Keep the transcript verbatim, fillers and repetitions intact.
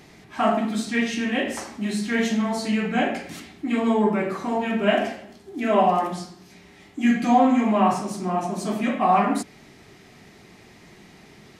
help you to stretch your legs. You stretch and also your back, your lower back. Hold your back, your arms. You tone your muscles, muscles of your arms.